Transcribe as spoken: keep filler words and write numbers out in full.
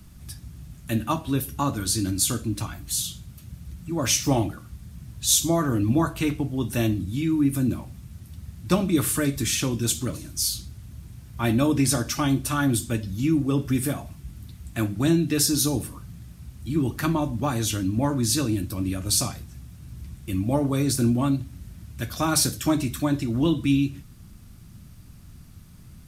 and uplift others in uncertain times. You are stronger, smarter, and more capable than you even know. Don't be afraid to show this brilliance. I know these are trying times, but you will prevail. And when this is over, you will come out wiser and more resilient on the other side. In more ways than one, the class of twenty twenty will be